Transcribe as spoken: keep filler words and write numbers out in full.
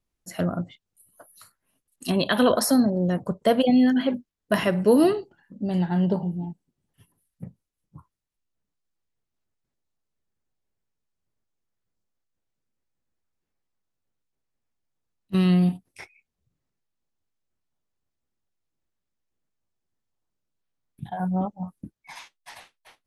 بس حلوة قوي. يعني اغلب اصلا الكتاب يعني انا بحب بحبهم من عندهم يعني. امم. اه.